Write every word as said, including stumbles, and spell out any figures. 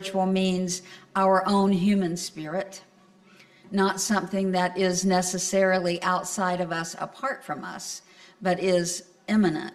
spiritual means our own human spirit, not something that is necessarily outside of us, apart from us, but is immanent